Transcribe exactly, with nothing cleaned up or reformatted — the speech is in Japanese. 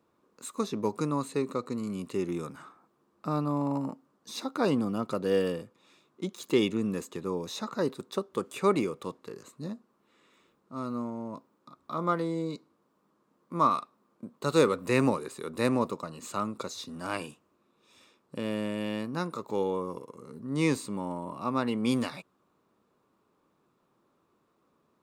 少し僕の性格に似ているような、あの社会の中で生きているんですけど、社会とちょっと距離をとってですね、あのあまりまあ例えばデモですよ、デモとかに参加しない、えー、なんかこうニュースもあまり見ない、